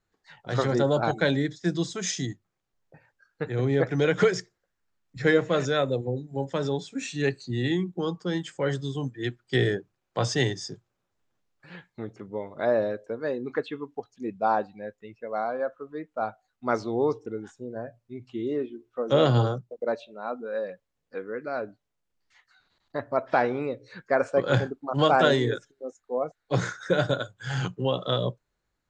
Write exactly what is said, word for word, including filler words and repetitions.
A gente vai estar no Aproveitar, né? apocalipse do sushi. Eu ia, a primeira coisa que eu ia fazer, Ada, vamos, vamos fazer um sushi aqui enquanto a gente foge do zumbi, porque paciência. Muito bom. É, também. Nunca tive oportunidade, né? Tem que ir lá e aproveitar. Umas ostras, assim, né? Um queijo, fazer uma Aham. ostra gratinada. É, é verdade. Uma tainha. O cara sai correndo com uma Uma tainha tainha. assim nas costas. Uma,